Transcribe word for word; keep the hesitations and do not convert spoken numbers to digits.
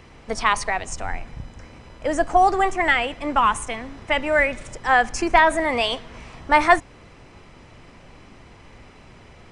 The TaskRabbit story. It was a cold winter night in Boston, February of two thousand eight. My husband